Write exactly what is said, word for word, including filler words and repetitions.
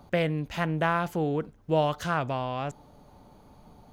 เป็นแพนด้าฟู้ดวอล์คค่ะบอส